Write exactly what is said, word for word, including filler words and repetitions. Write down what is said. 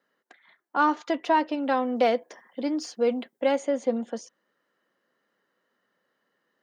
After tracking down Death, Rincewind presses him for